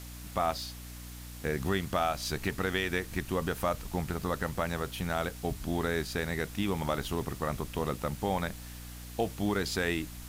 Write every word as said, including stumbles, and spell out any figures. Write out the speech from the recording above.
Pass, eh, Green Pass, che prevede che tu abbia fatto, completato la campagna vaccinale, oppure sei negativo ma vale solo per quarantotto ore al tampone, oppure sei